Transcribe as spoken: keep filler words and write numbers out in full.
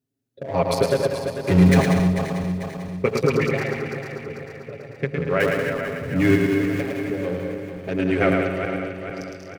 Offset income. But the right, you, and then you have